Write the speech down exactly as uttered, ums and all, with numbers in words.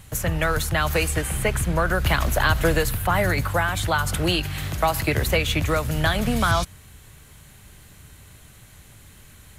A nurse now faces six murder counts after this fiery crash last week. Prosecutors say she drove ninety miles